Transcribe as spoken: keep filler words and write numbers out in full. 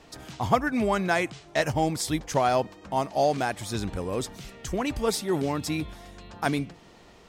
one hundred one night at-home sleep trial on all mattresses and pillows. twenty plus year warranty. I mean,